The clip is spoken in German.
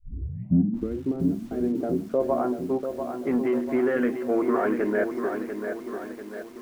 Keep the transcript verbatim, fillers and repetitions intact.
Einen Ganzkörperanzug, in den viele Elektroden eingenäht sind.